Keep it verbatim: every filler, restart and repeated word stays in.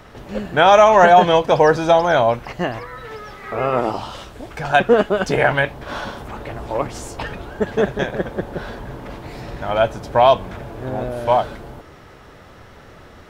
No, don't worry. I'll milk the horses on my own. Ugh. God damn it. Fucking horse. No, that's its problem. It won't uh, fuck.